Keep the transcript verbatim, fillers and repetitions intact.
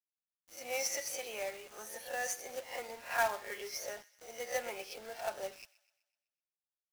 The new subsidiary was the first independent power producer in the Dominican Republic.